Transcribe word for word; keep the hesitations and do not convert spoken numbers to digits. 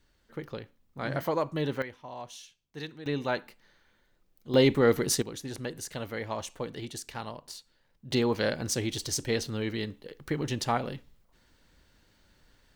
quickly. Like, mm. I felt that made a very harsh. They didn't really like labor over it so much. They just make this kind of very harsh point that he just cannot deal with it, and so he just disappears from the movie and pretty much entirely.